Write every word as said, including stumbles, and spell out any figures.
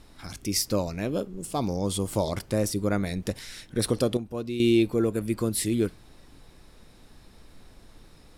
artistone, famoso, forte sicuramente. Ho riascoltato un po' di quello che vi consiglio.